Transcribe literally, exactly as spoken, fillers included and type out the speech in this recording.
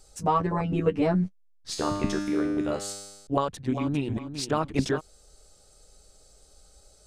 Bothering you again? Stop interfering with us. What do you mean, stop inter-